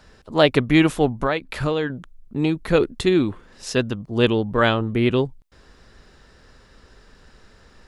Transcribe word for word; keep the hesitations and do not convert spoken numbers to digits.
"I'd like a beautiful bright-colored new coat too," said the little brown beetle.